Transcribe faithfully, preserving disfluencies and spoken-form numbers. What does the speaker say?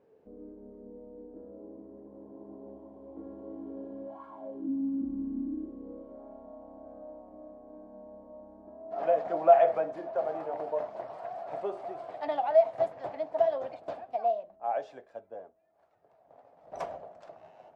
طلعت ولاعب بنزين ثمانين يا ابو بكر. حفظتي؟ انا لو عليا حفظت، لكن انت بقى لو رجعت في الكلام. اعيش لك خدام.